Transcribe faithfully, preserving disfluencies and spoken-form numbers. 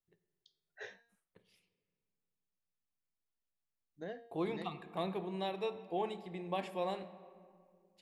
Ne? Koyun İnek. kanka. Kanka bunlarda on iki bin baş falan